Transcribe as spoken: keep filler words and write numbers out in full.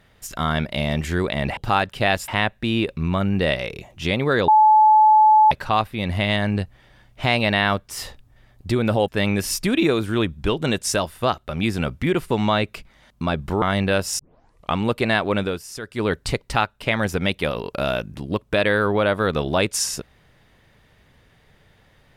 I'm Andrew, and podcast happy Monday. January eleventh, coffee in hand, hanging out, doing the whole thing. The studio is really building itself up. I'm using a beautiful mic, my behind us. I'm looking at one of those circular TikTok cameras that make you uh, look better or whatever, the lights.